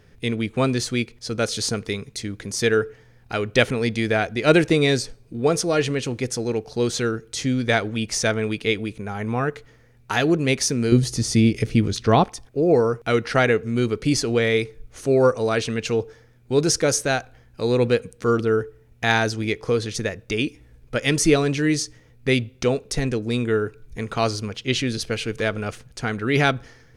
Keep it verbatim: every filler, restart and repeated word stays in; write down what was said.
in week one this week. So that's just something to consider. I would definitely do that. The other thing is, once Elijah Mitchell gets a little closer to that week seven, week eight, week nine mark, I would make some moves to see if he was dropped, or I would try to move a piece away for Elijah Mitchell. We'll discuss that a little bit further as we get closer to that date. But M C L injuries, they don't tend to linger and cause as much issues, especially if they have enough time to rehab.